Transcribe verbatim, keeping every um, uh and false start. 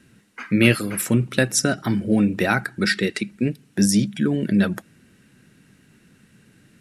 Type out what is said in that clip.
Mehrere Fundplätze am Hohen Berg bestätigten Besiedlung in der